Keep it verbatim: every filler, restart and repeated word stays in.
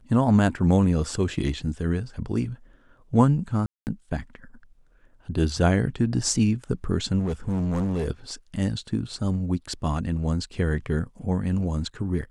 In all matrimonial associations there is, I believe, one constant factor, a desire to deceive the person with whom one lives as to some weak spot in one's character or in one's career.